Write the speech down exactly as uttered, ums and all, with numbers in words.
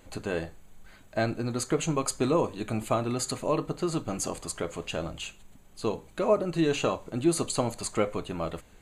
today. And in the description box below you can find a list of all the participants of the Scrapwood Challenge. So go out into your shop and use up some of the scrapwood you might have.